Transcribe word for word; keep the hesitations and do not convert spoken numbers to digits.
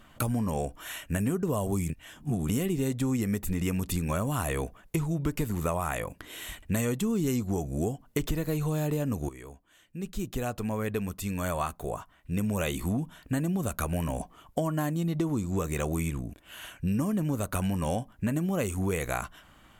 kamuno na nĩ ũndũ wa wũiru rĩerire njũĩ ĩmĩtinĩrie mũting'oe wayo ĩhumbĩke thutha wayo. Nayo njũĩ yaigua ũguo ĩkĩrega ihoya rĩa nũgũ ĩyo. Nĩkĩ kĩratũma wende mũting'oe wakwa? Nĩ mũraihu na nĩ mũthaka mũno, ona niĩ nĩ ndĩwĩiguagĩra wũiru. No nĩ mũthaka mũno na nĩ mũraihu wega.